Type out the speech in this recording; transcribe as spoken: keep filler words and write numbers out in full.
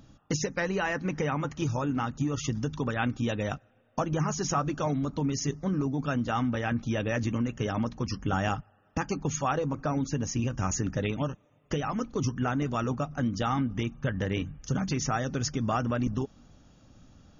इससे पहली आयत में क़यामत की हौलनाकी और शिद्दत को बयान किया गया और यहाँ से साबिका उम्मतों में से उन लोगों का अंजाम बयान किया गया जिन्होंने क़यामत को झुटलाया, ताकि कुफ्फारे मक्का उनसे नसीहत हासिल करें और क़यामत को झुटलाने वालों का अंजाम देखकर डरें। चुनांचे इस आयत और इसके बाद वाली दो